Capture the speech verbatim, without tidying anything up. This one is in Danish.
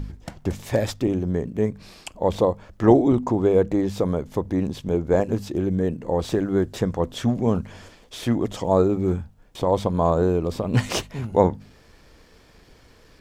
det faste element, ikke? Og så blodet kunne være det, som er forbindes med vandets element, og selve temperaturen, syvogtredive, så og så meget, eller sådan, ikke? Mm. Hvor